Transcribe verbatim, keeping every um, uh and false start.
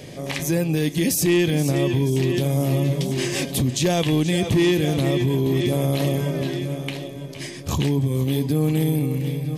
زندگی سیر نبودم، تو جوونی پیر نبودم. خوب میدونی